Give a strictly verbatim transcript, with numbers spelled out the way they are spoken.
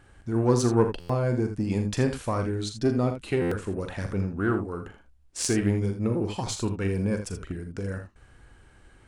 There was a reply that the intent fighters did not care for what happened rearward, saving that no hostile bayonets appeared there.